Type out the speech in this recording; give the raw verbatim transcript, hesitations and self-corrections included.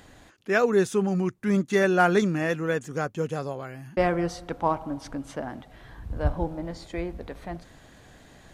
တရားဥပဒေစိုးမိုးမှုတွင်ကျယ်လာလိမ့်မယ်လို့လည်းသူကပြောကြားသွားပါတယ် Various departments concerned, the Home Ministry, the Defense